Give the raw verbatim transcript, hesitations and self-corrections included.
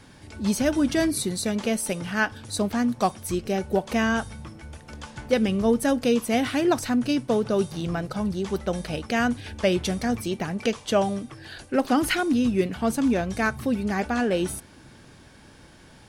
而且會將船上嘅乘客送返各自嘅國家。一名澳洲記者喺洛杉磯報導移民抗議活動期間被橡膠子彈擊中。綠黨參議員漢森楊格呼籲艾巴里